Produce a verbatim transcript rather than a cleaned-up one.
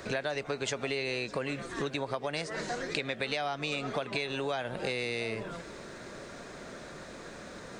Claro, después que yo peleé con el último japonés, que me peleaba a mí en cualquier lugar. Eh,